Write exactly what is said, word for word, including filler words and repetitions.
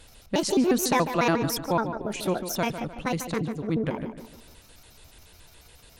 Bessie herself lay on a squab or short sofa placed under the window.